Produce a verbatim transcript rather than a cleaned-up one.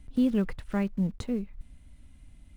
He looked frightened too.